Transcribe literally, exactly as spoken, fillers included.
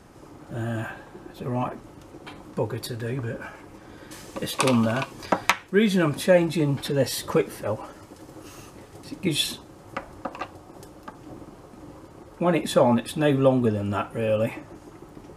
Uh, it's a right bugger to do, but it's done there. The reason I'm changing to this quick fill is it gives, when it's on, it's no longer than that really.